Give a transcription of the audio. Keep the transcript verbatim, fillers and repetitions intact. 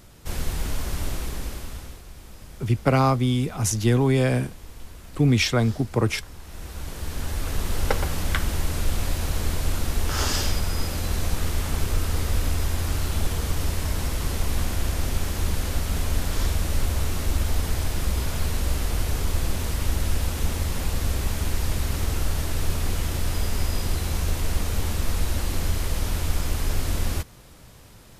vypráví a sděluje tu myšlenku, proč